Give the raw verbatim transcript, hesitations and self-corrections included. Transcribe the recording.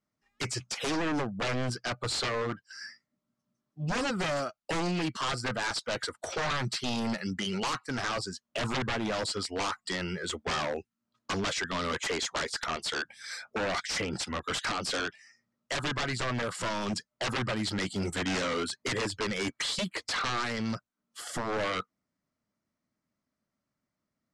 It's a Taylor Lorenz episode. One of the only positive aspects of quarantine and being locked in the house is everybody else is locked in as well, unless you're going to a Chase Rice concert or a Chainsmokers concert. Everybody's on their phones. Everybody's making videos. It has been a peak time for